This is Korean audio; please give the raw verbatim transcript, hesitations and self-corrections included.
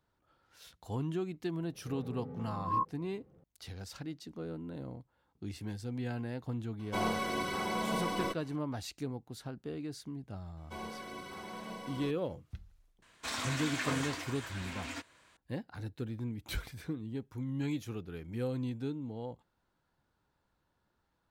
건조기 때문에 줄어들었구나 했더니 제가 살이 찐 거였네요. 의심해서 미안해 건조기야. 추석 때까지만 맛있게 먹고 살 빼야겠습니다. 이게요 건조기 때문에 줄어듭니다. 예? 아랫도리든 윗도리든 이게 분명히 줄어들어요. 면이든 뭐